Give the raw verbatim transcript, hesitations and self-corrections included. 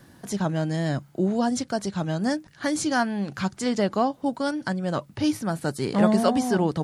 까지 가면은 오후 한 시까지 가면은 한 시간 각질 제거 혹은 아니면 페이스 마사지 이렇게 오. 서비스로 더